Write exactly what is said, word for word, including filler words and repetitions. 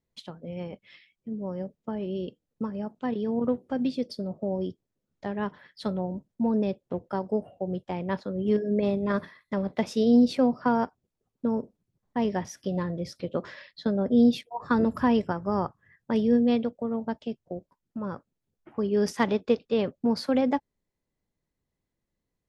したね。でもやっぱり、まあやっぱりヨーロッパ美術の方行ったら、そのモネとかゴッホみたいな、その有名な、な私印象派の絵画好きなんですけど、その印象派の絵画が、まあ、有名どころが結構、まあ、保有されてて、もうそれだ